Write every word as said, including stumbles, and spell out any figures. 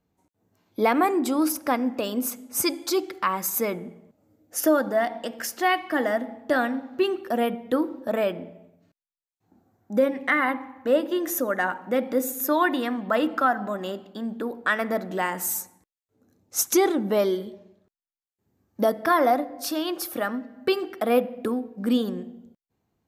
Lemon juice contains citric acid. So the extract color turn pink red to red. Then add baking soda, that is sodium bicarbonate, into another glass. Stir well. The color change from pink red to green.